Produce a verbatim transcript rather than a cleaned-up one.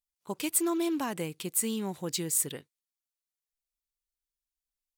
補欠のメンバーで欠員を補充する。